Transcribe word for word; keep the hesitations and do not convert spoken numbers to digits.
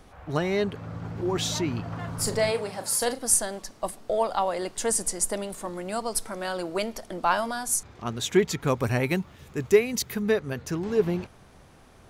land or sea. Today we have thirty percent of all our electricity stemming from renewables, primarily wind and biomass. On the streets of Copenhagen, the Danes' commitment to living